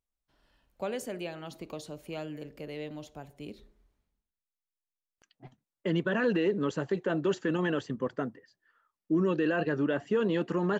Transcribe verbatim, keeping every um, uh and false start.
¿Cuál es el diagnóstico social del que debemos partir? En Iparralde nos afectan dos fenómenos importantes, uno de larga duración y otro más